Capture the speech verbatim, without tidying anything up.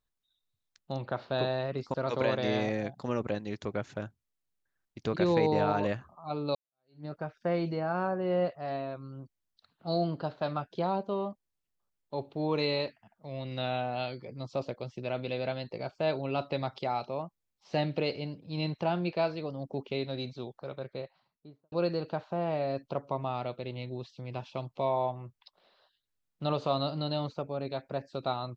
Un Co- caffè come lo prendi, ristoratore. come lo prendi il tuo caffè? Il tuo caffè Io, ideale? allora, il mio caffè ideale è mm, o un caffè macchiato oppure un, eh, non so se è considerabile veramente caffè, un latte macchiato, sempre in, in entrambi i casi con un cucchiaino di zucchero, perché il sapore del caffè è troppo amaro per i miei gusti, mi lascia un po', non lo so, no- non è un sapore che apprezzo tanto.